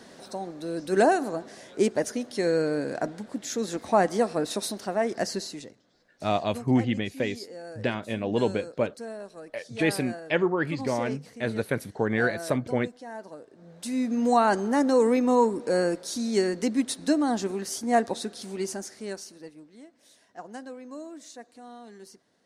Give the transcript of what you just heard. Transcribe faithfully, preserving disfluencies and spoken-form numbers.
de, de l'œuvre. Et Patrick euh, a beaucoup de choses, je crois, à dire sur son travail à ce sujet. Uh, of who he may face down in a little bit. But Jason, everywhere he's gone as a defensive coordinator, at some point... du mois NaNoWriMo euh, qui euh, débute demain, je vous le signale pour ceux qui voulaient s'inscrire si vous aviez oublié. Alors NaNoWriMo, chacun le sait